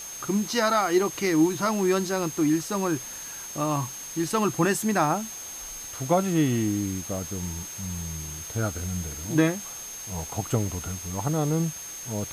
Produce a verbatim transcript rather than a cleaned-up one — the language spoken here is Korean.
금지하라 이렇게 우상호 위원장은 또 일성을 어, 일성을 보냈습니다. 두 가지가 좀 음, 돼야 되는데요. 네. 어, 걱정도 되고요. 하나는 어,